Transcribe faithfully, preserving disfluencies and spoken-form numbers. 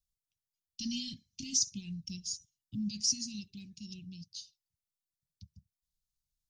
Tenia tres plantes, amb accés a la planta del mig.